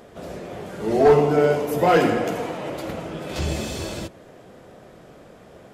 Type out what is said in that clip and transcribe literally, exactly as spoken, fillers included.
Runde zwei.